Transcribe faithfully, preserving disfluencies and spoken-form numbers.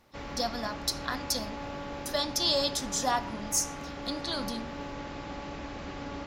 developed until twenty-eight dragoons, including